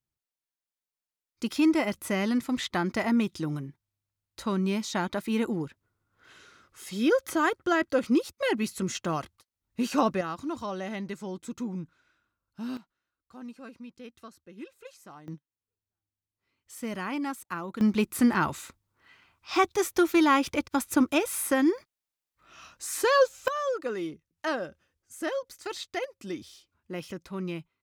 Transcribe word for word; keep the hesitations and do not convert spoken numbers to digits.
Die Kinder erzählen vom Stand der Ermittlungen. Tonje schaut auf ihre Uhr. Viel Zeit bleibt euch nicht mehr bis zum Start. Ich habe auch noch alle Hände voll zu tun. Kann ich euch mit etwas behilflich sein? Serainas Augen blitzen auf. Hättest du vielleicht etwas zum Essen? Selbstverständlich, äh, selbstverständlich, lächelt Tonje.